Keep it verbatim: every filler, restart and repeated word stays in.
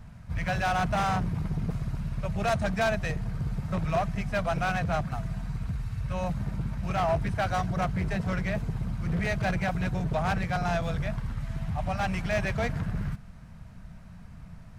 निकल जा रहा था तो पूरा थक जा रहे थे, तो ब्लॉग ठीक से बन रहा नहीं था अपना। तो पूरा ऑफिस का काम पूरा पीछे छोड़ के कुछ भी है करके अपने को बाहर निकलना है बोल के अपन ना निकले। देखो एक